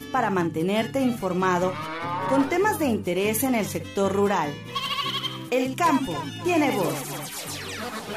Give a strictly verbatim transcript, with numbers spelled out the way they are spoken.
para mantenerte informado con temas de interés en el sector rural. El campo tiene voz.